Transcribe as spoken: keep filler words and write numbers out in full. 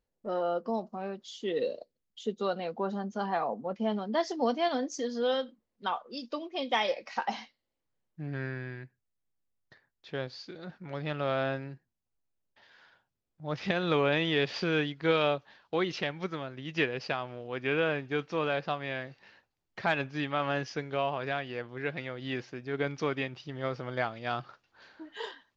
呃，跟我朋友去去坐那个过山车，还有摩天轮。但是摩天轮其实老一冬天家也开。嗯，确实，摩天轮，摩天轮也是一个我以前不怎么理解的项目。我觉得你就坐在上面看着自己慢慢升高，好像也不是很有意思，就跟坐电梯没有什么两样。